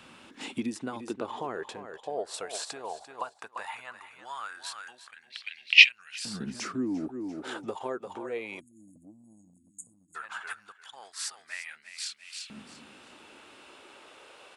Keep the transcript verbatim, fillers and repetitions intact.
It is not that the heart and pulse are still, but that the hand was open and generous and true, the heart brave, and the pulse a man's.